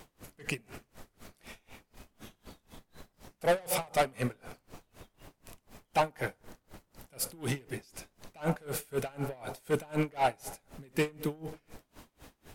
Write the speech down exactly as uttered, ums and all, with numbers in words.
beginnen. Treuer Vater im Himmel, danke, dass du hier bist. Danke für dein Wort, für deinen Geist, mit dem du